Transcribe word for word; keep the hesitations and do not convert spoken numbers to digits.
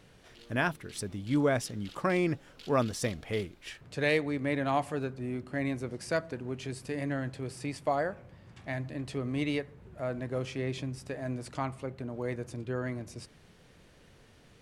And after said the U S and Ukraine were on the same page. Today we made an offer that the Ukrainians have accepted, which is to enter into a ceasefire and into immediate uh, negotiations to end this conflict in a way that's enduring and sustainable.